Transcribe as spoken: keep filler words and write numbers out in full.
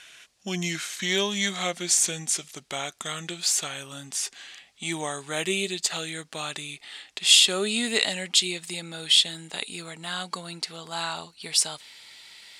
When you feel you have a sense of the background of silence, you are ready to tell your body to show you the energy of the emotion that you are now going to allow yourself.